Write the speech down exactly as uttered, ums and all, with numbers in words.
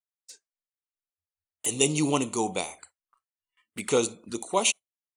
And then you want to go back. Because the question